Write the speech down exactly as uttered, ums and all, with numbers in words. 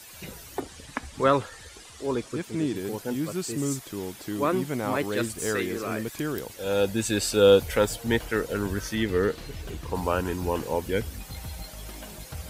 Well, all equipment if needed, use the smooth tool to even out raised areas in the material. Uh, this is a transmitter and receiver combined in one object.